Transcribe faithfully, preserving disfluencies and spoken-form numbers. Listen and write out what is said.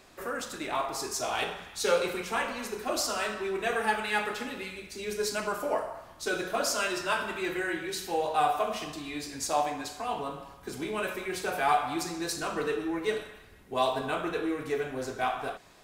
refers to the opposite side. So if we tried to use the cosine, we would never have any opportunity to use this number four. So the cosine is not going to be a very useful uh, function to use in solving this problem, because we want to figure stuff out using this number that we were given. Well, the number that we were given was about the